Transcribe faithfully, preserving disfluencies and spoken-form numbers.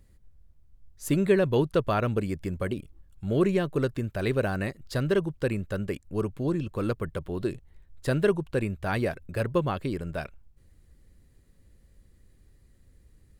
சிங்கள பௌத்த பாரம்பரியத்தின்படி, மோரியா குலத்தின் தலைவரான சந்திரகுப்தரின் தந்தை ஒரு போரில் கொல்லப்பட்டபோது சந்திரகுப்தரின் தாயார் கர்ப்பமாக இருந்தார்.